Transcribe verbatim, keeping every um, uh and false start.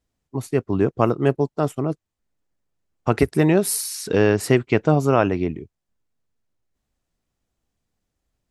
Nasıl yapılıyor? Parlatma yapıldıktan sonra paketleniyor, s- e, sevkiyata hazır hale geliyor.